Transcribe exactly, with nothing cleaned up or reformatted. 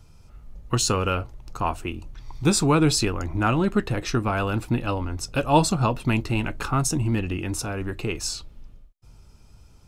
or soda, coffee. This weather sealing not only protects your violin from the elements, it also helps maintain a constant humidity inside of your case.